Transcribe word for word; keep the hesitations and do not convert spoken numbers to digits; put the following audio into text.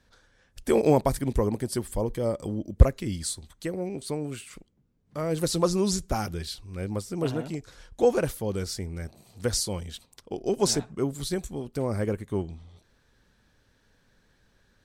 Tem uma parte aqui no programa que a gente sempre fala que é o, o pra que isso? Que é um, são os, as versões mais inusitadas, né? Mas você imagina uhum. que cover é foda, assim, né? Versões. Ou, ou você... É. Eu sempre tenho uma regra aqui que eu...